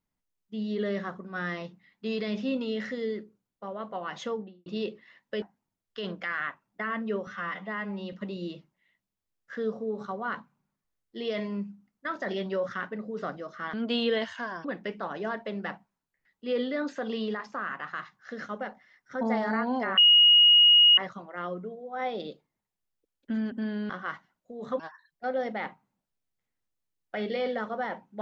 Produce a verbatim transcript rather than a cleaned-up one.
ดีเลยค่ะคุณไมค์ดีในที่นี้คือปอว่าปออะโชคดีที่ไปเก่งกาจด้านโยคะด้านนี้พอดีคือครูเขาอะเรียนนอกจากเรียนโยคะเป็นครูสอนโยคะดีเลยค่ะเหมือนไปต่อยอดเป็นแบบเรียนเรื่องสรีรศาสตร์อะค่ะคือเขาแบบเข้าอ๋ใจร่างกาอยของเราด้วยอืมอืมอะค่ะครูเขาก็เลยแบบไปเล่นแล้วก็แบบ